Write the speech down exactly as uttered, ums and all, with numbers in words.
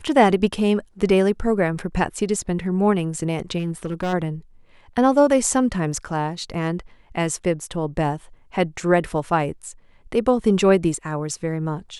After that, it became the daily program for Patsy to spend her mornings in Aunt Jane's little garden. And although they sometimes clashed and, as Phibbs told Beth, had dreadful fights, they both enjoyed these hours very much.